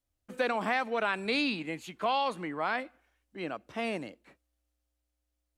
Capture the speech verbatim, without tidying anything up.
if they don't have what I need? And she calls me, right? Be in a panic.